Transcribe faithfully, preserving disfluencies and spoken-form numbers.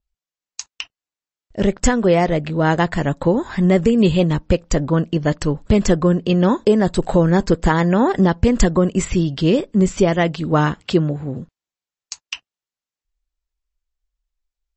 Rectangle ya rangi wa gakarakũ na thĩinĩ hena pentagon ithatu. Pentagon ino ina tukona tutano na pentagon ici ingĩ nĩ cia rangi wa kĩmuhu.